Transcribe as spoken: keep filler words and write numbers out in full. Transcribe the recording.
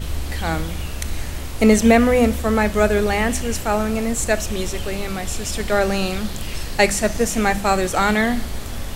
come. In his memory and for my brother Lance, who is following in his steps musically, and my sister Darlene, I accept this in my Father's honor,